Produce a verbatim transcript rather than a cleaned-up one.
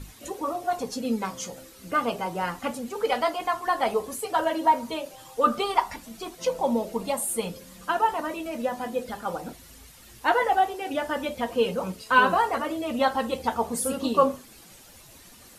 tukola okuba tekiri nakyo galegaya kati jjukira gagenda kulagayo okusinga lwali badde odeera kati gye kikoma okulya ssente abaana balina ebyapa by'ettaka wano abaana balina ebyapa by'ettaka eno abaana balina ebyapa by'ettaka ku sikiiro